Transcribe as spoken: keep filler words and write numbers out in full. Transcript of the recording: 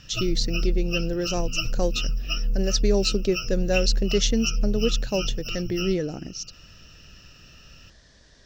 use in giving them the results of culture, unless we also give them those conditions under which culture can be realized.